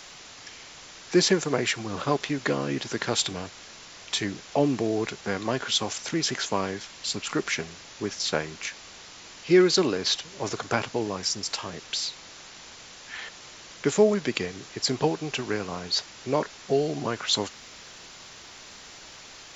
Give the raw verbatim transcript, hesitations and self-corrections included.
This information will help you guide the customer to onboard their Microsoft three sixty-five subscription with Sage. Here is a list of the compatible license types. Before we begin, it's important to realize not all Microsoft